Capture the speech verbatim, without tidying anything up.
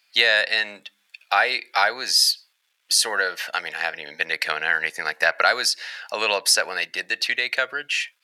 Yeah, and I I was sort of, I mean, I haven't even been to Kona or anything like that, but I was a little upset when they did the two day coverage